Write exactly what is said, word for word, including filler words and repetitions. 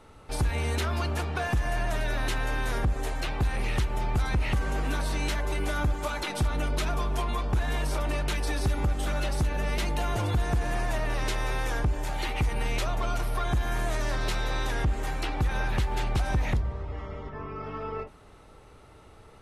Saying I'm with the band. Ay, ay. Now she acting out of pocket, trying to grab up on my pants. On their bitches in my trailer, said they ain't got a man. And they all brought a friend. Yeah, ay.